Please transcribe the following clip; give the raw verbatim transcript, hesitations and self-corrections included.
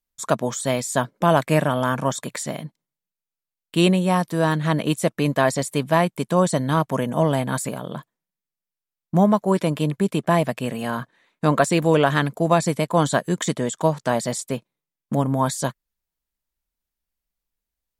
roskapusseissa pala kerrallaan roskikseen. Kiinni jäätyään hän itsepintaisesti väitti toisen naapurin olleen asialla. Mummo kuitenkin piti päiväkirjaa, jonka sivuilla hän kuvasi tekonsa yksityiskohtaisesti, muun muassa